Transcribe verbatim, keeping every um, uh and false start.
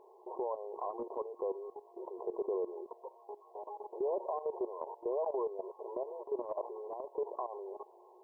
수원이 아무리 거리 secretary. Yes, I'm a general. They are Williams, many generals of the United States Army.